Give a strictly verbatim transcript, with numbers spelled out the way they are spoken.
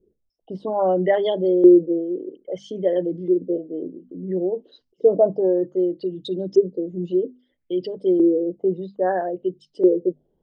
qui sont euh, derrière des, des assis derrière des, bu- des, des- des bureaux, qui sont en train de te, te, te- te noter, de te juger, et toi, t'es, t'es juste là avec tes petites, euh, tes